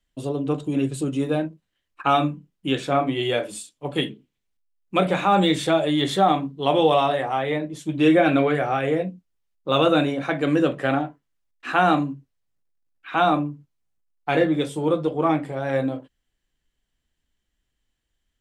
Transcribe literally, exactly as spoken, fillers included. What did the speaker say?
wasalam dadku inay ka soo jeedaan Ham iyo Sham iyo Yafis okay marka Ham iyo Sham laba walaalay ahaayeen isku deegaanna way ahaayeen labadani xagga midabkana Ham Ham Arabiga suuradda Quraanka